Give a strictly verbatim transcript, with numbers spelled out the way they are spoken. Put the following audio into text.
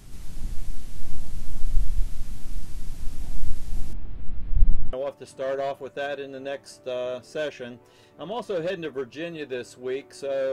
We'll have to start off with that in the next uh, session. I'm also heading to Virginia this week, so